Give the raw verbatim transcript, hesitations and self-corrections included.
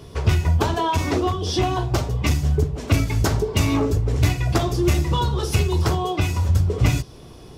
À la revanche, quand tous les pauvres s'y mettront.